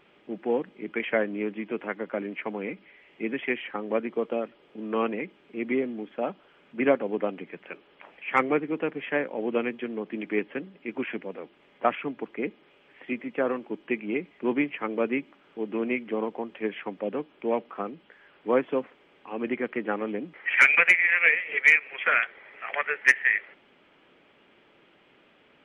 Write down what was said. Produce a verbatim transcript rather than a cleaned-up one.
উপর এ পেশায় নিয়োজিত থাকাকালীন সময়ে এদেশের সাংবাদিকতার উন্নয়নে এ বি এম মূসা বিরাট অবদান রেখেছেন। সাংবাদিকতা পেশায় অবদানের জন্য তিনি পেয়েছেন একুশে পদক। তার সম্পর্কে স্মৃতিচারণ করতে গিয়ে প্রবীণ সাংবাদিক ও দৈনিক জনকণ্ঠের সম্পাদক তোয়াব খান ভয়েস অফ আমেরিকাকে জানালেন, সাংবাদিক হিসেবে এ বি এম মূসা আমাদের দেশে